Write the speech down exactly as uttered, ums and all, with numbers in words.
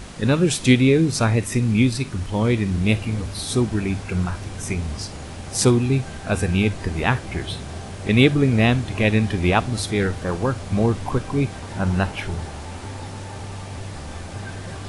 In other studios I had seen music employed in the making of soberly dramatic scenes, solely as an aid to the actors, enabling them to get into the atmosphere of their work more quickly and naturally.